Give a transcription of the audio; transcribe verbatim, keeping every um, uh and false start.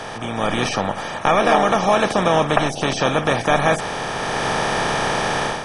بیماری شما. اول در مورد حالتون به ما بگید که انشالله بهتر هست.